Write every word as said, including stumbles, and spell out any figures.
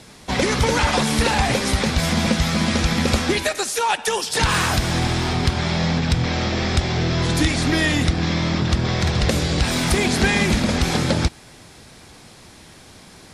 He forever stays. He did the sun to shine, to teach me, teach me.